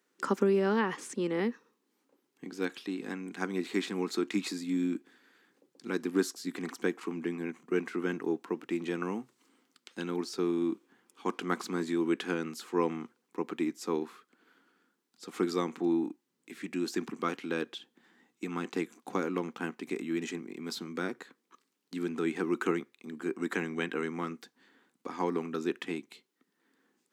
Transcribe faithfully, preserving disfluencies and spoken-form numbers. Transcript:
cover your ass, you know? Exactly. And having education also teaches you like the risks you can expect from doing a rent-to-rent or property in general, and also how to maximize your returns from property itself. So for example, if you do a simple buy-to-let, it might take quite a long time to get your initial investment back, even though you have recurring recurring rent every month. But how long does it take?